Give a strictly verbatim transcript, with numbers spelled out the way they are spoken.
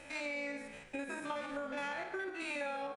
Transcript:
This is my dramatic reveal.